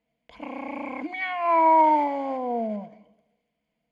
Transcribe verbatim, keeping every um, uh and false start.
Meow.